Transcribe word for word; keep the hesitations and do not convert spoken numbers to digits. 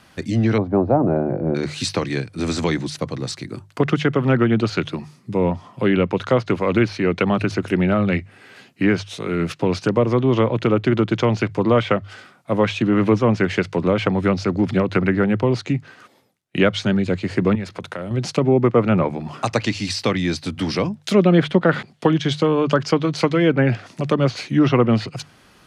i nierozwiązane historie z województwa podlaskiego. Poczucie pewnego niedosytu, bo o ile podcastów, audycji o tematyce kryminalnej jest w Polsce bardzo dużo, o tyle tych dotyczących Podlasia, a właściwie wywodzących się z Podlasia, mówiących głównie o tym regionie Polski, ja przynajmniej takich chyba nie spotkałem, więc to byłoby pewne novum. A takich historii jest dużo? Trudno mi w sztukach policzyć to tak co do, co do jednej, natomiast już robiąc